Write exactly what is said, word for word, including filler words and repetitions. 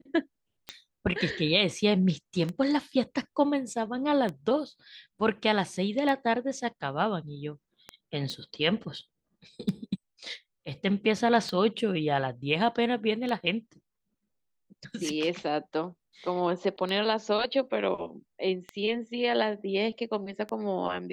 Porque es que ella decía, en mis tiempos las fiestas comenzaban a las dos, porque a las seis de la tarde se acababan. Y yo, en sus tiempos, este empieza a las ocho y a las diez apenas viene la gente. Entonces, Sí, exacto. Como se pone a las ocho, pero en sí en sí a las diez que comienza como a